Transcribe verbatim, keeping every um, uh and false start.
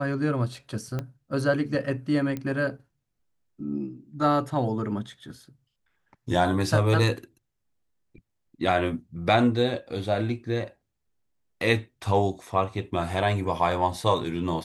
bayılıyorum açıkçası. Özellikle etli yemeklere m, daha tav olurum açıkçası. Yani mesela Sen böyle, yani ben de özellikle et, tavuk fark etmez, herhangi bir hayvansal ürün olsun.